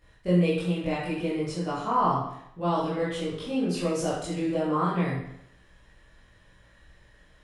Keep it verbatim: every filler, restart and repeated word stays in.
Then they came back again into the hall, while the merchant kings rose up to do them honor.